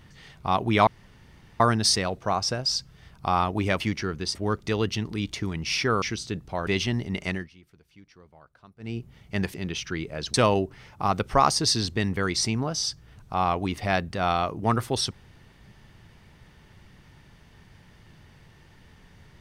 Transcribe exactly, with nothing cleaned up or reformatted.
Uh, we are, are in a sale process. Uh, we have future of this work diligently to ensure interested party vision and energy for the future of our company and the industry as well. So uh, the process has been very seamless. Uh, we've had uh, wonderful support.